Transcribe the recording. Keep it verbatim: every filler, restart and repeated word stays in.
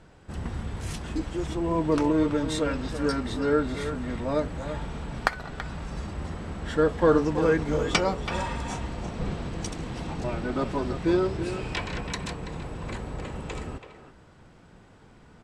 Just a little bit of lube inside the threads there, just for good luck. Sharp part of the blade goes up. Line it up on the pins.